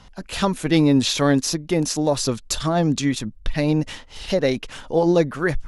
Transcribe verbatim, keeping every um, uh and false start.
A comforting insurance against loss of time due to pain, headache, or la grippe.